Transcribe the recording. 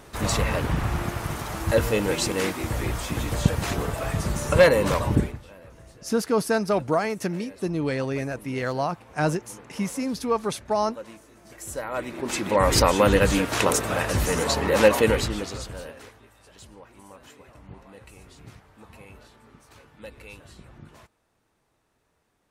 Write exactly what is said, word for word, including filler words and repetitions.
في شي حل ألفين وعشرين غير إنه Sisko sends O'Brien to meet the new alien at the airlock, as it's, he seems to have responded.